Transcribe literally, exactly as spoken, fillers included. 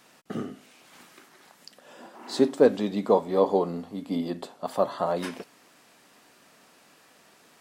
Sut fedri di gofio hwn i gyd a pharhau?